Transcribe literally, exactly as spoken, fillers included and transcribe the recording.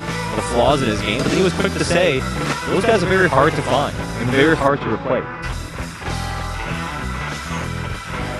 the flaws in his game, but then he was quick to say, those guys are very hard to find and very hard to replace.